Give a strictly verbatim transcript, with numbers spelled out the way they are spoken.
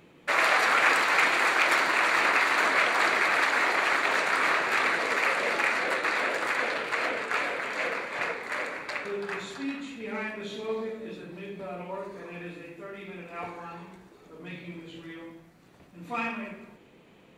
The speech behind the slogan is at M I G dot org, and it is a thirty minute outline of making this real. And finally,